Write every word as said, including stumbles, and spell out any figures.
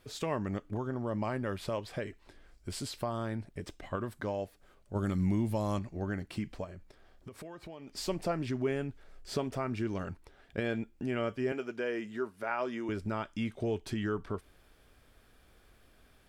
the storm, and we're going to remind ourselves, hey, this is fine. It's part of golf. We're going to move on. We're going to keep playing. The fourth one, sometimes you win, sometimes you learn. And, you know, at the end of the day, your value is not equal to your performance.